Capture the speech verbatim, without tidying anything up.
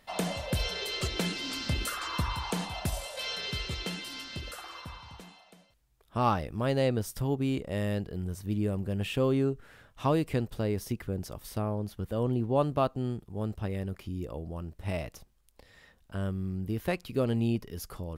Hi, my name is Toby, and in this video I'm gonna show you how you can play a sequence of sounds with only one button, one piano key or one pad. Um, the effect you're gonna need is called